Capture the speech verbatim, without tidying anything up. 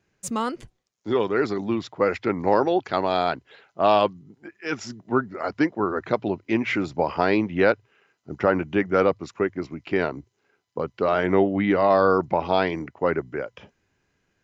month? No, there's a loose question. Normal? Come on. Uh, it's we're. I think we're a couple of inches behind yet. I'm trying to dig that up as quick as we can, but I know we are behind quite a bit.